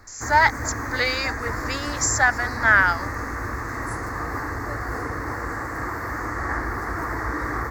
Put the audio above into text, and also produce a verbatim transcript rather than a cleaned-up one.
Set blue with V seven now.